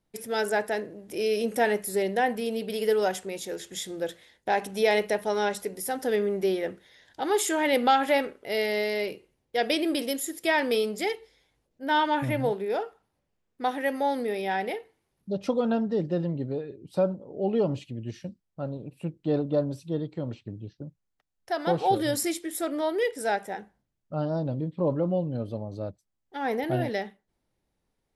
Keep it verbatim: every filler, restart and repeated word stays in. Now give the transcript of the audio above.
ihtimal zaten e, internet üzerinden dini bilgilere ulaşmaya çalışmışımdır. Belki Diyanet'ten falan araştırdıysam tam emin değilim. Ama şu hani mahrem e, ya benim bildiğim süt gelmeyince Hı namahrem hı. oluyor. Mahrem olmuyor yani. Ya çok önemli değil dediğim gibi. Sen oluyormuş gibi düşün. Hani süt gel gelmesi gerekiyormuş gibi düşün. Tamam Boş ver. oluyorsa hiçbir sorun olmuyor ki zaten. Aynen, aynen bir problem olmuyor o zaman zaten. Aynen Hani öyle.